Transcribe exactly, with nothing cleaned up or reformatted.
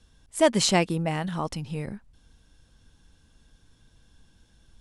said the Shaggy Man, halting here.